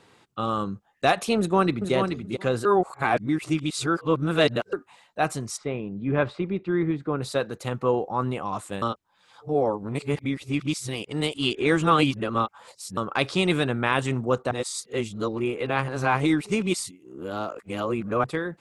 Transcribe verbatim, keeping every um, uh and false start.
Um, that team's going to be deadly because that's insane. You have C P three who's going to set the tempo on the offense. Or I can't even imagine what that is.